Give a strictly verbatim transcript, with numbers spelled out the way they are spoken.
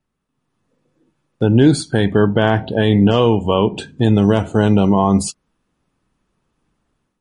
The newspaper backed a "no" vote in the referendum on slavery.